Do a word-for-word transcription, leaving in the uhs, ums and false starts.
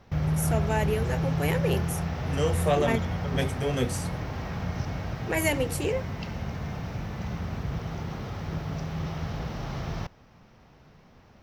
Só varia os acompanhamentos. Não fala Mas, no McDonald's. mas é mentira?